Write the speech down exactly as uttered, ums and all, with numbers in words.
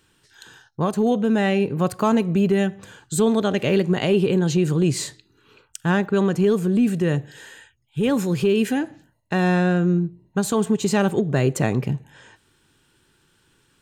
Wat hoort bij mij? Wat kan ik bieden? Zonder dat ik eigenlijk mijn eigen energie verlies. Ja, ik wil met heel veel liefde heel veel geven. Um, maar soms moet je zelf ook bijtanken.